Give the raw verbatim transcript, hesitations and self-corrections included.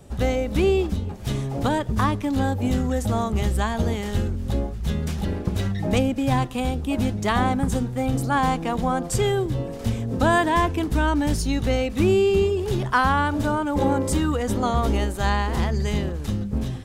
Baby, but I can love you as long as I live. Maybe I can't give you diamonds and things like I want to, but I can promise you, baby, I'm gonna want to as long as I live.